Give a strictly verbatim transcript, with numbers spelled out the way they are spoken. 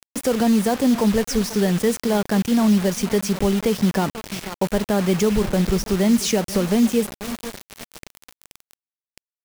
este organizat în complexul studențesc la cantina Universității Politehnica. Oferta de joburi pentru studenți și absolvenți este